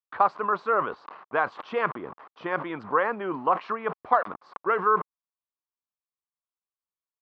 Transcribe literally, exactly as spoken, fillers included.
customer service. That's Champion. Champion's brand new luxury apartments. River